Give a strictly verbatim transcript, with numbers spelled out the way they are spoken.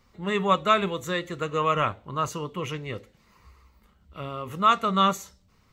Мы ему отдали вот за эти договора. У нас его тоже нет. В НАТО нас